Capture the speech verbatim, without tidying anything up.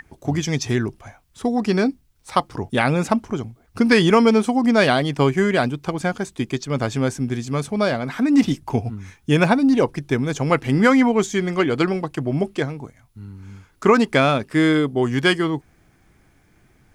고기 중에 제일 높아요. 소고기는 사 퍼센트, 양은 삼 퍼센트 정도예요. 근데 이러면은 소고기나 양이 더 효율이 안 좋다고 생각할 수도 있겠지만 다시 말씀드리지만 소나 양은 하는 일이 있고 음. 얘는 하는 일이 없기 때문에 정말 백 명이 먹을 수 있는 걸 여덟 명밖에 못 먹게 한 거예요. 음. 그러니까 그 뭐 유대교도